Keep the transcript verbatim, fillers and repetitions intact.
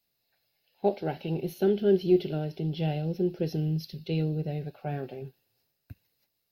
Hot racking is sometimes utilised in jails and prisons to deal with overcrowding.